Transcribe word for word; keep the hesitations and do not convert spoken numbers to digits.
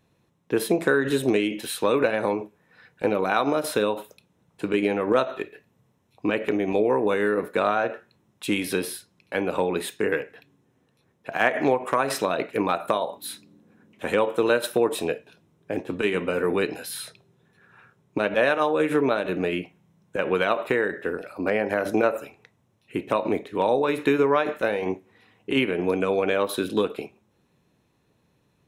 This encourages me to slow down and allow myself to be interrupted, making me more aware of God, Jesus, and the Holy Spirit. To act more Christ-like in my thoughts, to help the less fortunate, and to be a better witness. My dad always reminded me that without character, a man has nothing. He taught me to always do the right thing, even when no one else is looking.